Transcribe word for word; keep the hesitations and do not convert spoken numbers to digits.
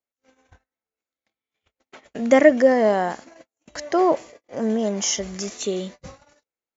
Дорогая, кто уменьшит детей?